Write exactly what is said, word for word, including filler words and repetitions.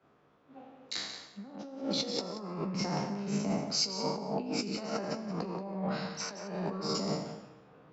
еще с тобой вместе. Все. И сейчас хотим в другом сказать гости.